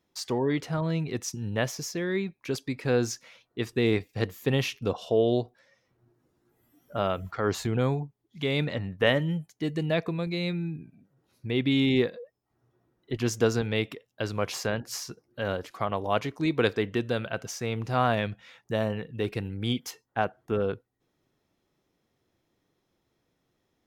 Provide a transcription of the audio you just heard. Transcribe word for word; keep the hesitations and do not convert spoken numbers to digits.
storytelling, it's necessary, just because if they had finished the whole um, Karasuno game and then did the Nekoma game, maybe it just doesn't make as much sense uh, chronologically. But if they did them at the same time, then they can meet at the